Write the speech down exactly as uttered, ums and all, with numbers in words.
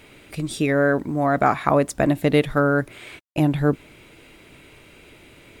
You can hear more about how it's benefited her and her